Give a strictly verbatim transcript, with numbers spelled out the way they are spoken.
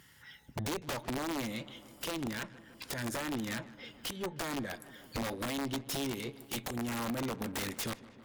Dit dok nonge Kenya, Tanzania ki Uganda ma weng gitye I kunyago me lobo del con.